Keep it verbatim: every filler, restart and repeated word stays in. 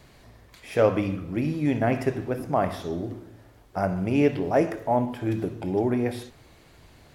shall be reunited with my soul, and made like unto the glorious